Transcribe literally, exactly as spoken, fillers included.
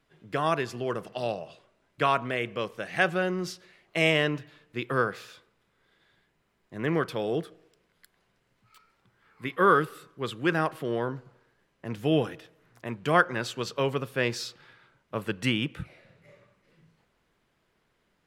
God is Lord of all. God made both the heavens and the earth. And then we're told, the earth was without form and void, and darkness was over the face of the deep.